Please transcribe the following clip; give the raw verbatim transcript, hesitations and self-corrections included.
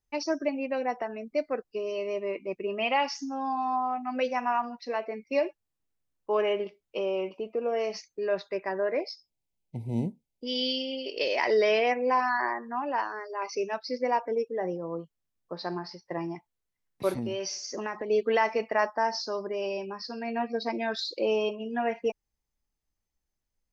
Me ha sorprendido gratamente porque de, de primeras no, no me llamaba mucho la atención por el, el título es Los pecadores Ujú. y eh, al leer la, ¿no? la, la sinopsis de la película digo, uy, cosa más extraña, porque es una película que trata sobre más o menos los años eh, mil novecientos